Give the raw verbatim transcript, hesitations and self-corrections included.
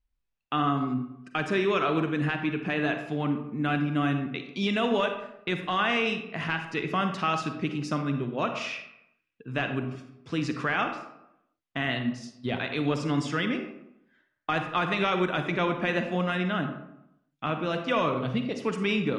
Um, I tell you what, I would have been happy to pay that four ninety-nine. You know what? If I have to, if I'm tasked with picking something to watch that would please a crowd, and yeah, it wasn't on streaming, I, I think I would. I think I would pay that four ninety-nine. I'd be like, yo, I think let's watch Mean Girls.